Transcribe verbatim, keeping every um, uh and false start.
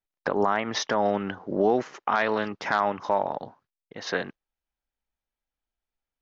the limestone Wolfe Island Town Hall is an